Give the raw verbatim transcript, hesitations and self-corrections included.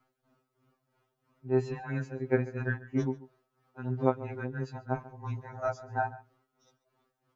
Desea hacer crecer el club, tanto a nivel nacional como internacional.